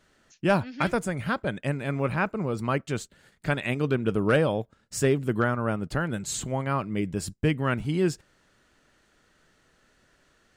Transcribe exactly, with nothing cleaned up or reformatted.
Yeah, mm-hmm. I thought something happened. And and what happened was Mike just kind of angled him to the rail, saved the ground around the turn, then swung out and made this big run. He is